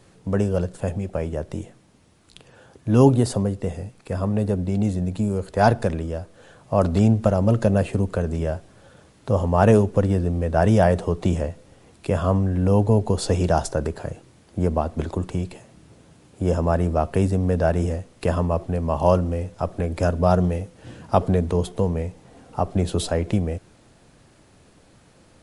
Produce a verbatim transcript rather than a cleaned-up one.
बड़ी गलतफहमी पाई जाती है। लोग ये समझते हैं कि हमने जब दीनी ज़िंदगी को इख्तियार कर लिया और दीन पर अमल करना शुरू कर दिया तो हमारे ऊपर ये ज़िम्मेदारी आयद होती है कि हम लोगों को सही रास्ता दिखाएं। ये बात बिल्कुल ठीक है। ये हमारी वाकई ज़िम्मेदारी है कि हम अपने माहौल में, अपने घर बार में, अपने दोस्तों में, अपनी सोसाइटी में